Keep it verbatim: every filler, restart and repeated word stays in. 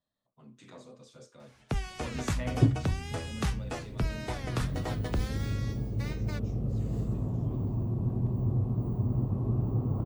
Und Picasso hat das festgehalten. Und es hängt, wenn wir schon mal im Thema sind,